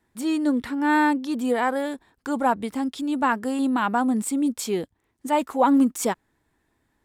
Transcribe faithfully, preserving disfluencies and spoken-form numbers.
दि नोंथाङा गिदिर आरो गोब्राब बिथांखिनि बागै माबा मोनसे मिथियो, जायखौ आं मिथिया।